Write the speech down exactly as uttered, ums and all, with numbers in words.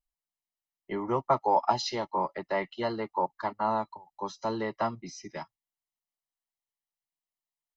Europako, Asiako eta ekialdeko Kanadako kostaldeetan bizi da.